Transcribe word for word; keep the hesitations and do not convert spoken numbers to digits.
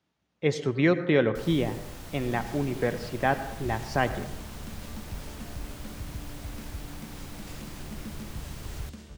Estudió teología en la Universidad La Salle.